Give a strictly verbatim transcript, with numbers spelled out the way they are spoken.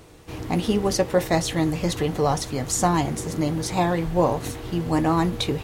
And he was a professor in the history and philosophy of science. His name was Harry Wolff. He went on to